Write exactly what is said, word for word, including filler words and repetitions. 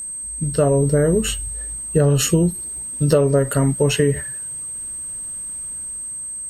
del d'Eus i al sud del de Campossí.